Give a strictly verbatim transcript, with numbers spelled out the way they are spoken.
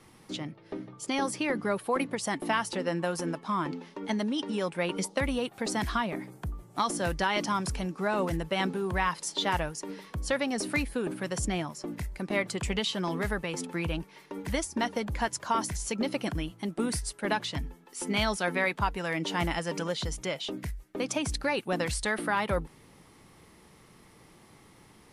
Snails here grow forty percent faster than those in the pond, and the meat yield rate is thirty-eight percent higher. Also, diatoms can grow in the bamboo raft's shadows, serving as free food for the snails. Compared to traditional river-based breeding, this method cuts costs significantly and boosts production. Snails are very popular in China as a delicious dish. They taste great whether stir-fried or